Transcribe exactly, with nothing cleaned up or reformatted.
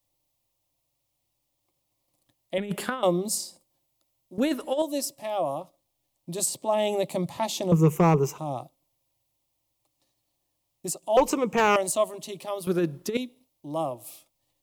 And he comes with all this power, displaying the compassion of the Father's heart. This ultimate power and sovereignty comes with a deep love.